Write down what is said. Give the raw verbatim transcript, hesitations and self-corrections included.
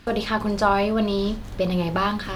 สวัสดีค่ะคุณจอยวันนี้เป็นยังไงบ้างคะ